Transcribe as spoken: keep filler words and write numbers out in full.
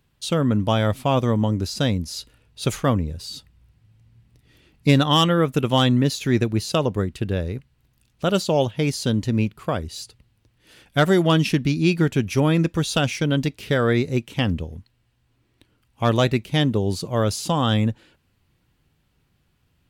Sermon by our Father among the Saints, Sophronius. In honor of the divine mystery that we celebrate today, let us all hasten to meet Christ. Everyone should be eager to join the procession and to carry a candle. Our lighted candles are a sign